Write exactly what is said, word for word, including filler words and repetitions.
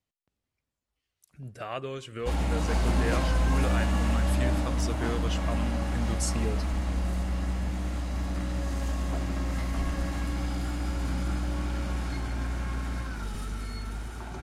Dadurch wird in der Sekundärspule ein um ein Vielfaches höhere Spannung induziert.